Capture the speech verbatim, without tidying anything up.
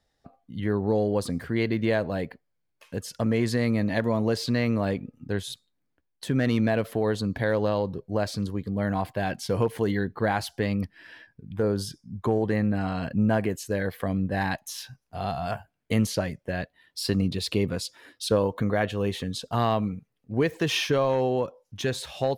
your role wasn't created yet. Like, it's amazing. And everyone listening, like, there's too many metaphors and paralleled lessons we can learn off that. So hopefully you're grasping those golden uh, nuggets there from that uh, insight that Sydney just gave us. So congratulations. Um, with the show just halted